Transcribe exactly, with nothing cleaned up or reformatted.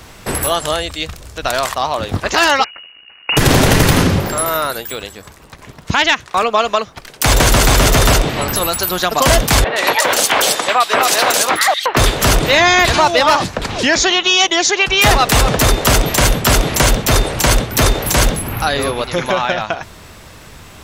头上头上一滴，再打药，打好了。哎，跳下来了！啊，能救能救，爬一下，马路马路马路。这种人正中枪法。别怕别怕别怕别怕！别别怕别怕！你是世界第一，你是世界第一！别怕别怕！哎呦我的妈呀！